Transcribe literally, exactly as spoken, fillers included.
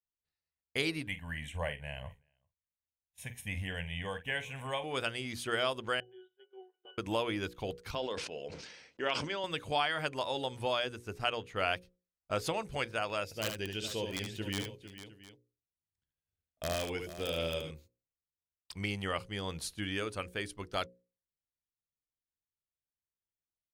eighty degrees right now. sixty here in New York. Gershon Varova with Ani Yisrael, the brand new with Lowy that's called Colorful. Yerachmiel and the Choir had La'olam Voed. That's the title track. Uh, someone pointed out last night they just saw the interview uh, with uh, me and Yerachmiel in studio. It's on Facebook dot com.